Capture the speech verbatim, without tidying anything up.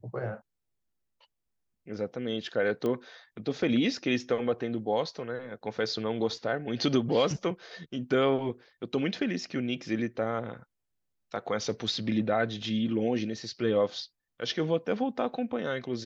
acompanhar. Exatamente, cara. Eu tô, eu tô feliz que eles estão batendo o Boston, né? Eu confesso não gostar muito do Boston. Então, eu tô muito feliz que o Knicks ele tá, tá com essa possibilidade de ir longe nesses playoffs. Acho que eu vou até voltar a acompanhar, inclusive.